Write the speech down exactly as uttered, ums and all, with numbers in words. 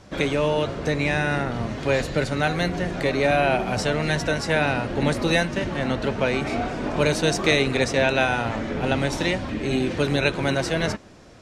Que yo tenía, pues personalmente, quería hacer una estancia como estudiante en otro país. Por eso es que ingresé a la, a la maestría y pues mi recomendación es